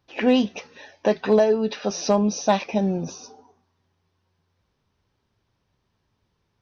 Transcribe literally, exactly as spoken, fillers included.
streak that glowed for some seconds.